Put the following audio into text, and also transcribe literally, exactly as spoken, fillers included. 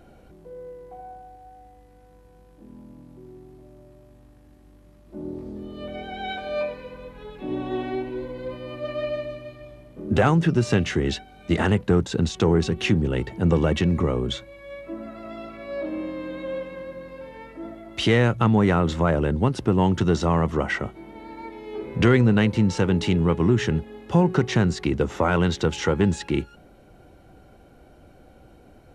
Down through the centuries, the anecdotes and stories accumulate and the legend grows. Pierre Amoyal's violin once belonged to the Tsar of Russia. During the nineteen seventeen revolution, Paul Kochanski, the violinist of Stravinsky,